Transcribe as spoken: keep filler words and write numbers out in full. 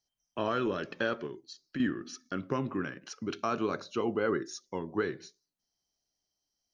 I like apples, pears, and pomegranates, but I don't like strawberries or grapes.